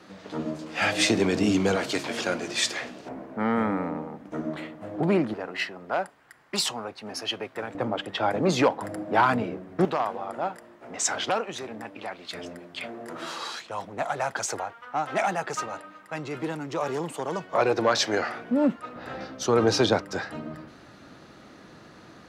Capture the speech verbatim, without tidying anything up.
Ya bir şey demedi, iyi merak etme falan dedi işte. Hmm. Bu bilgiler ışığında bir sonraki mesajı beklemekten başka çaremiz yok. Yani bu davada mesajlar üzerinden ilerleyeceğiz demek ki. Uf, yahu ne alakası var? Ha, ne alakası var? Bence bir an önce arayalım, soralım. Aradım, açmıyor. Hı. Sonra mesaj attı.